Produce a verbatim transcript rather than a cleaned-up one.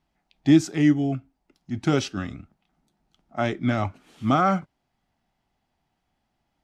disable the touchscreen. All right, now my